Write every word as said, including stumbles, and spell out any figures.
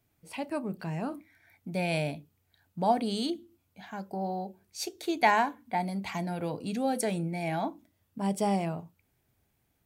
살펴볼까요? 네, 머리하고 식히다 라는 단어로 이루어져 있네요. 맞아요.